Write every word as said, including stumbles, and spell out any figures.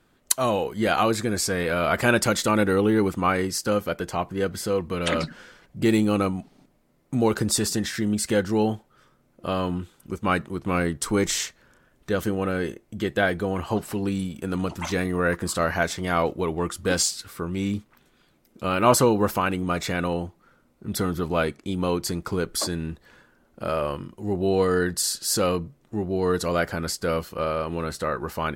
Oh, yeah, I was going to say, uh, I kind of touched on it earlier with my stuff at the top of the episode, but uh, getting on a more consistent streaming schedule um, with my with my Twitch, definitely want to get that going. Hopefully in the month of January, I can start hatching out what works best for me. Uh, and also refining my channel in terms of like emotes and clips and um, rewards, sub rewards, all that kind of stuff. Uh, I want to start refining